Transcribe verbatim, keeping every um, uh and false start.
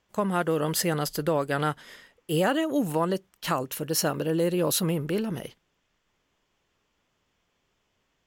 kom här då de senaste dagarna. Är det ovanligt kallt för december eller är det jag som inbillar mig?